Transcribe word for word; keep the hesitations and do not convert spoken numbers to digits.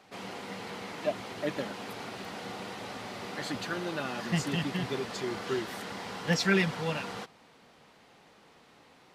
Yeah, right there. Actually, turn the knob and see if you can get it to proof. That's really important.